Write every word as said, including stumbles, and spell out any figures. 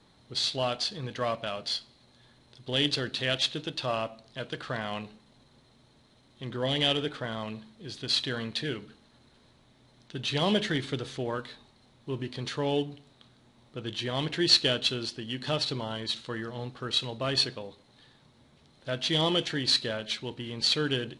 with slots in the dropouts. The blades are attached at the top at the crown, and growing out of the crown is the steering tube. The geometry for the fork will be controlled by the geometry sketches that you customized for your own personal bicycle. That geometry sketch will be inserted